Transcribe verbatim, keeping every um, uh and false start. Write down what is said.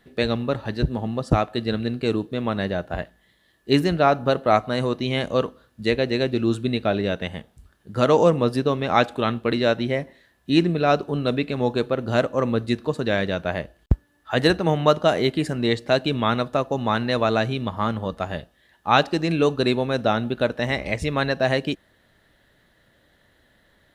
पैगंबर हजरत मोहम्मद साहब के जन्मदिन के रूप में मनाया जाता है। इस दिन रात भर प्रार्थनाएं होती हैं और जगह जगह जुलूस भी निकाले जाते हैं। घरों और मस्जिदों में आज कुरान पढ़ी जाती है। ईद मिलाद उन नबी के मौके पर घर और मस्जिद को सजाया जाता है। हजरत मोहम्मद का एक ही संदेश था कि मानवता को मानने वाला ही महान होता है। आज के दिन लोग गरीबों में दान भी करते हैं। ऐसी मान्यता है कि